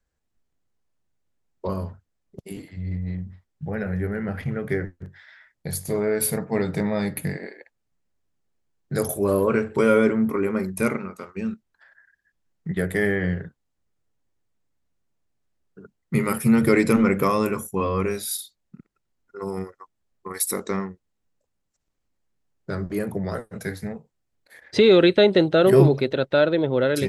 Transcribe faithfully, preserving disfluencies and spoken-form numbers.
Wow. Y bueno, yo me imagino que esto debe ser por el tema de que los jugadores puede haber un problema interno también, ya que me imagino que ahorita el mercado de los jugadores no, no, no está tan, tan bien como antes, ¿no? Sí, ahorita intentaron como Yo, que tratar de mejorar el sí,